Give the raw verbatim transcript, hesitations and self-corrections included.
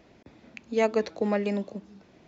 ягодку малинку